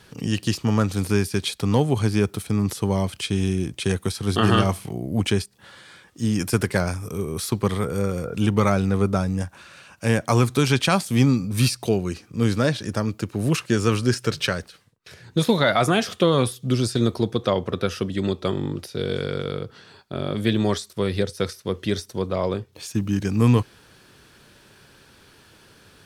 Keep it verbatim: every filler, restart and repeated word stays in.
якийсь момент, він, здається, чи то нову газету фінансував, чи, чи якось розділяв ага. участь. І це таке суперліберальне видання. Але в той же час він військовий. Ну, і знаєш, і там, типу, вушки завжди стирчать. Ну, слухай, а знаєш, хто дуже сильно клопотав про те, щоб йому там це вельможство, герцогство, пірство дали? В Сибірі. Ну-ну.